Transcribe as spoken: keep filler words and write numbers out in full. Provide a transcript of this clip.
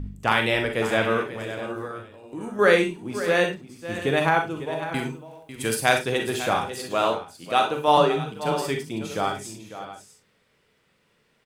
dynamic as ever. Whenever Oubre, we said he's going to have the volume, he just has to hit the shots. Well, he got the volume, he took sixteen shots.